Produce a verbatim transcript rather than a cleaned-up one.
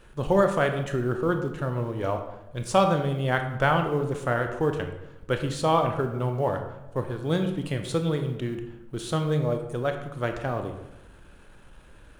The horrified intruder heard the terminal yell and saw the maniac bound over the fire toward him, but he saw and heard no more, for his limbs became suddenly endued with something like electric vitality.